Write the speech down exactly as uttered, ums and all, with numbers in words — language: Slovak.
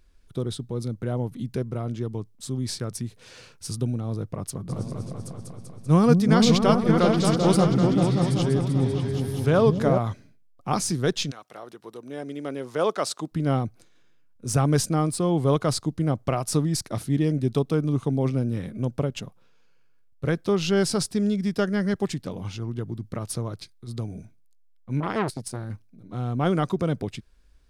ktoré sú povedzme priamo v í té branži alebo súvisiacich sa z domu naozaj pracovať. No ale tí naši štátni úradníci pozadnú, že je tu veľká, asi väčšina pravdepodobne, a minimálne veľká skupina zamestnancov, veľká skupina pracovísk a firiem, kde toto jednoducho možné nie je. No prečo? Pretože sa s tým nikdy tak nejak nepočítalo, že ľudia budú pracovať z domu. Majú síce, majú nakúpené počítače.